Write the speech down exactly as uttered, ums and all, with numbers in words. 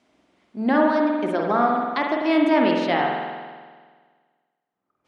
No one is alone at the Pandemi Show.